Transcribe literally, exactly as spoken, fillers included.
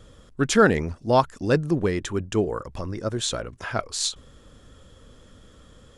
Returning, Locke led the way to a door upon the other side of the house.